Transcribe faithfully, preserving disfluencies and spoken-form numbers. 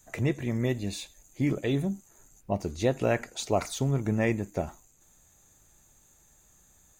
Knipperjemiddeis hiel even, want de jetlag slacht sûnder genede ta.